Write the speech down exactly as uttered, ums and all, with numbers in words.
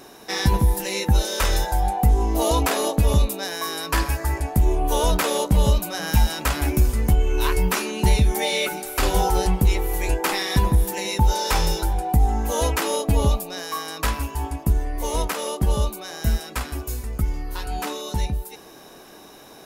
my flavor. Oh, oh, oh, mama. Oh, oh, oh, mama. I think they ready for a different kind of flavor. Oh, oh, oh, mama. Oh, oh, oh, mama. I know they feel